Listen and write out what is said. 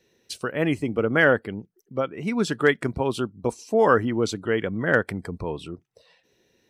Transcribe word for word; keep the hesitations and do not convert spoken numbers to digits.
for anything but American, but he was a great composer before he was a great American composer.